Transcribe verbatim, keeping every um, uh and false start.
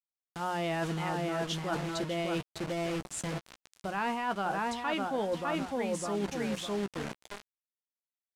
I haven't had I much haven't luck had today, much today, but I have a, a tight hold on three soldiers.